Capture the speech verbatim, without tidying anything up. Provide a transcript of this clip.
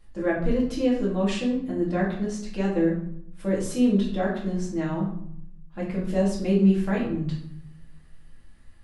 the rapidity of the motion and the darkness together, for it seemed darkness now, I confess, made me frightened.